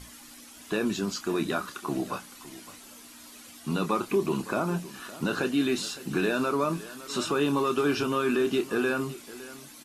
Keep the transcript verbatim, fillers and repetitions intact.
Темзинского яхт-клуба. На борту «Дункана» находились Гленарван со своей молодой женой леди Элен,